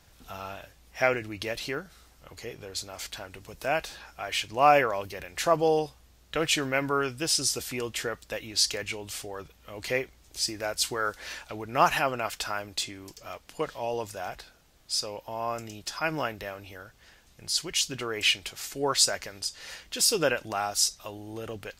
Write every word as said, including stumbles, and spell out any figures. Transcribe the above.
Uh, how did we get here? Okay, there's enough time to put that. I should lie or I'll get in trouble. Don't you remember? This is the field trip that you scheduled for. Okay, see, that's where I would not have enough time to uh, put all of that. So on the timeline down here, and switch the duration to four seconds, just so that it lasts a little bit